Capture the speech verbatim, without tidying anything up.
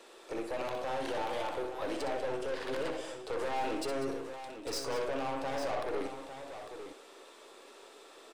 pelican होता है या हमें यहाँ पे फली जाता है तो थोड़ा नीचे स्क्रॉल करना होता है तो आपको